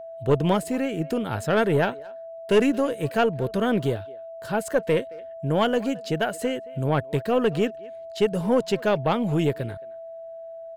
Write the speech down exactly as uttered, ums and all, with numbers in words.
ᱵᱚᱫᱢᱟᱥᱤ ᱨᱮ ᱤᱛᱩᱱ ᱟᱥᱲᱟ ᱨᱮᱭᱟᱜ ᱛᱟᱹᱨᱤ ᱫᱚ ᱮᱠᱟᱞ ᱵᱚᱛᱚᱨᱟᱱ ᱜᱮᱭᱟ, ᱠᱷᱟᱥ ᱠᱟᱛᱮ ᱱᱚᱶᱟ ᱞᱟᱹᱜᱤᱫ ᱪᱮᱫᱟᱜ ᱥᱮ ᱱᱚᱶᱟ ᱴᱮᱠᱟᱣ ᱞᱟᱹᱜᱤᱫ ᱪᱮᱫ ᱦᱚᱸ ᱪᱮᱠᱟ ᱵᱟᱝ ᱦᱩᱭ ᱟᱠᱟᱱᱟ ᱾